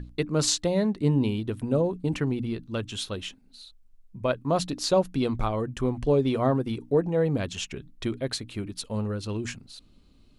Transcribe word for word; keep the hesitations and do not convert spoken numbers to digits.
It must stand in need of no intermediate legislations, but must itself be empowered to employ the arm of the ordinary magistrate to execute its own resolutions.